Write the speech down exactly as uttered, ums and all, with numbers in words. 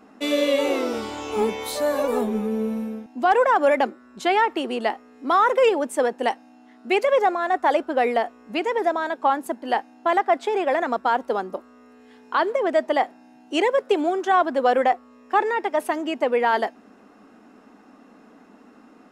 வருடா வருடம் ஜெயா டிவில மார்கழி உற்சவத்துல விதவிதமான தலைப்புகள்ல விதவிதமான கான்செப்ட்ல பல கச்சேரிகளை நம்ம பார்த்து வந்தோம். அந்த விதத்துல இருபத்தி மூன்றாவது வருட கர்நாடக சங்கீத விழால